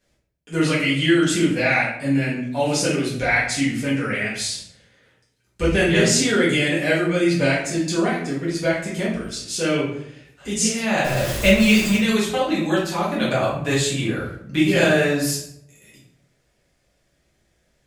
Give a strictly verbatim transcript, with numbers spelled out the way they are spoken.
there was like a year or two of that, and then all of a sudden it was back to Fender amps. But then yeah. this year again, everybody's back to direct. Everybody's back to Kempers. So it's yeah, and you you know it's probably worth talking about this year because